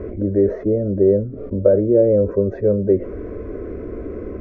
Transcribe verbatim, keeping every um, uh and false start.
y descienden varía en función de